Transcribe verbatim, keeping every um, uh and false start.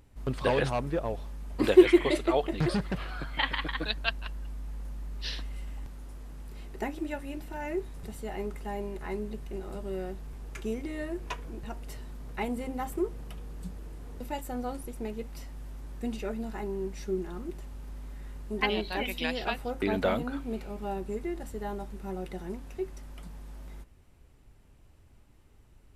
Und Frauen Rest, haben wir auch. Und der Rest kostet auch nichts. Bedanke ich mich auf jeden Fall, dass ihr einen kleinen Einblick in eure Gilde habt einsehen lassen. Falls es dann sonst nichts mehr gibt, wünsche ich euch noch einen schönen Abend. Und dann ja, danke, viel Erfolg Vielen weiterhin Dank. mit eurer Gilde, dass ihr da noch ein paar Leute rankriegt.